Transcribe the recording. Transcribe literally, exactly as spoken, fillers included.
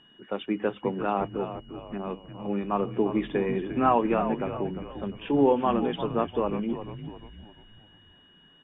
sa Švicarskom gardom, ja, on je malo to više znao, ja nekako sam čuo malo nešto za to, ali nisam